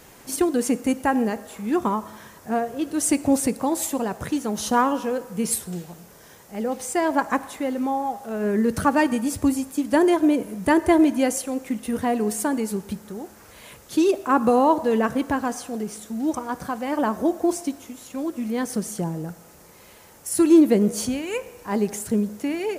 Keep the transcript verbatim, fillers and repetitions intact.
de cet état de nature hein, euh, et de ses conséquences sur la prise en charge des sourds. Elle observe actuellement euh, le travail des dispositifs d'intermédiation culturelle au sein des hôpitaux qui abordent la réparation des sourds à travers la reconstitution du lien social. Soline Ventier, à l'extrémité,